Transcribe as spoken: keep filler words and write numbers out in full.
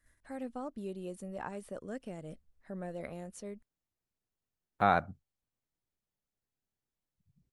"Part of all beauty is in the eyes that look at it," her mother answered. Uh,